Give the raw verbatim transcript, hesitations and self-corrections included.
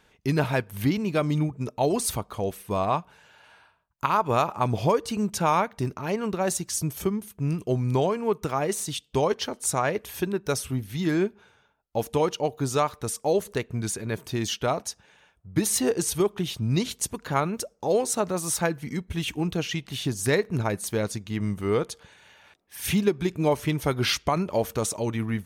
innerhalb weniger Minuten ausverkauft war. Aber am heutigen Tag, den einunddreißigsten fünften um neun Uhr dreißig deutscher Zeit, findet das Reveal, auf Deutsch auch gesagt, das Aufdecken des N F Ts statt. Bisher ist wirklich nichts bekannt, außer dass es halt wie üblich unterschiedliche Seltenheitswerte geben wird. Viele blicken auf jeden Fall gespannt auf das Audi-Reveal